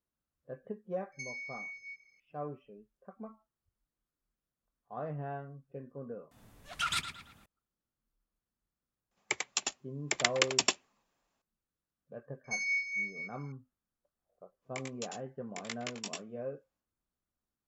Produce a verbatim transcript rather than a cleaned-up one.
đã thức giác một phần sau sự thắc mắc hỏi han trên con đường. Chính tôi đã thực hành nhiều năm và phân giải cho mọi nơi mọi giới